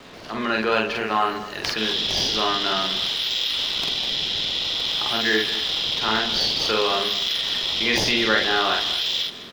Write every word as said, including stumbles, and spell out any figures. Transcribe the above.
I'm gonna go ahead and turn it on. It's gonna this is on um, one hundred times. So um, you can see right now.